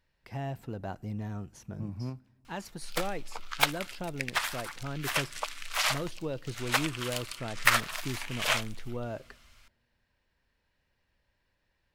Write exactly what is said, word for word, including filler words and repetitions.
careful about the announcements. Mm-hmm. As for strikes, I love travelling at strike time because most workers will use a rail strike as an excuse for not going to work.